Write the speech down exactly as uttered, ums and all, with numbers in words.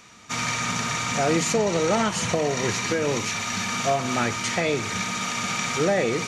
Now you saw the last hole was drilled on my TAG lathe,